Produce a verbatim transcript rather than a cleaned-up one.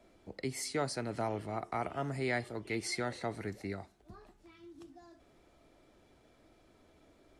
Eisoes yn y ddalfa ar amheuaeth o geisio llofruddio.